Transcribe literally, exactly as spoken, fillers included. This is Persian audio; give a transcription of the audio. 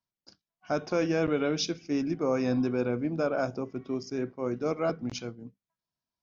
حتی اگر به روش فعلی به آینده برویم در اهداف توسعه پایدار رد میشویم